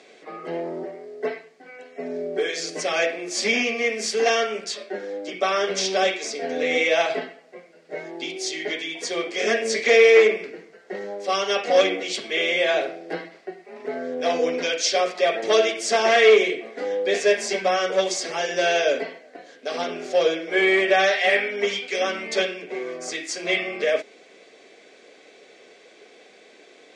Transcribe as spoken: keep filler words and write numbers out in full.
Böse Zeiten ziehen ins Land, die Bahnsteige sind leer. Die Züge, die zur Grenze gehen, fahren ab heute nicht mehr. Eine Hundertschaft der Polizei besetzt die Bahnhofshalle. Eine Handvoll müder Emigranten sitzen in der